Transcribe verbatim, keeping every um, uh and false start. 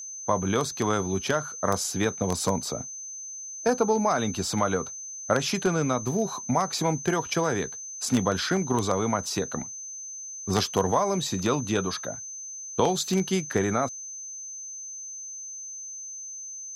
поблескивая в лучах рассветного солнца. Это был маленький самолет, рассчитанный на двух, максимум трех человек, с небольшим грузовым отсеком. За штурвалом сидел дедушка. Толстенький, коренастый.